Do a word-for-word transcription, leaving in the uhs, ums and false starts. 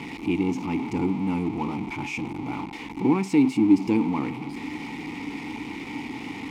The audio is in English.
It is, I don't know what I'm passionate about. But what I say to you is, don't worry.